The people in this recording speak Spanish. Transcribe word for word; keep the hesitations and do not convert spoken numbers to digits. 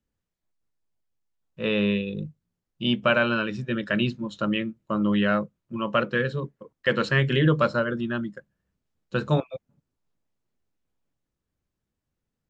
eh, y para el análisis de mecanismos también, cuando ya uno parte de eso, que todo está en equilibrio, pasa a ver dinámica. Entonces, como